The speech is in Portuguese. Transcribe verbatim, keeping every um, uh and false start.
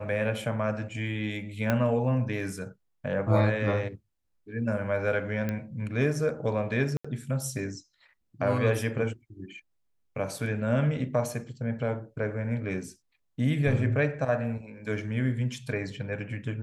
também era chamado de Guiana Holandesa. Aí agora Ah, tá. é Suriname, mas era Guiana Inglesa, Holandesa e Francesa. Aí eu Ah, viajei para sim. as duas, para Suriname e passei pra- também para a Guiana Inglesa. E viajei para a Itália em dois mil e vinte e três, em janeiro de